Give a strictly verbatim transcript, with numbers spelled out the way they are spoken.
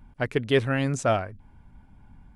I could get her inside.